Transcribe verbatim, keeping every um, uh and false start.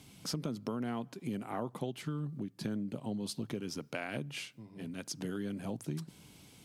Sometimes burnout in our culture, we tend to almost look at it as a badge, mm-hmm. and that's very unhealthy.